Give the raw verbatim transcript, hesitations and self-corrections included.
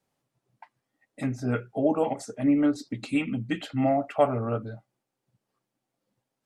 And the odor of the animals became a bit more tolerable.